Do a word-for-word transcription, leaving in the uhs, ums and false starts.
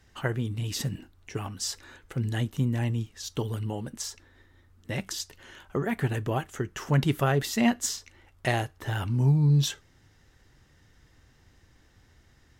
Harvey Nason drums from nineteen ninety, Stolen Moments. Next, a record I bought for twenty-five cents at uh, Moon's